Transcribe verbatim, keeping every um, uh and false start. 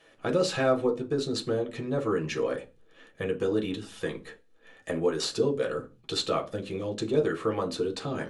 I thus have what the businessman can never enjoy, an ability to think, and what is still better, to stop thinking altogether for months at a time.